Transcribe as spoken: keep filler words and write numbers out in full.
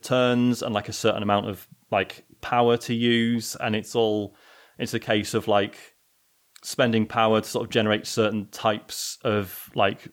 turns and like a certain amount of like power to use, and it's all it's a case of like spending power to sort of generate certain types of like